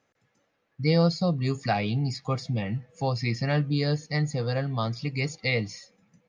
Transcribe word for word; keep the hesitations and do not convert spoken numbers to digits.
They also brew Flying Scotsman for seasonal beers and several monthly guest ales.